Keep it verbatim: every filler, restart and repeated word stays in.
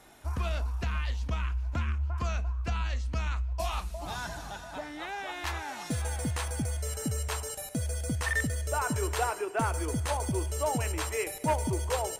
Fantasma, fantasma, ó. Quem é? w w w ponto som m v ponto com